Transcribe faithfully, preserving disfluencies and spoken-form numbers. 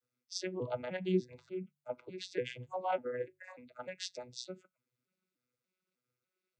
Several amenities include a police station, a library, and an extensive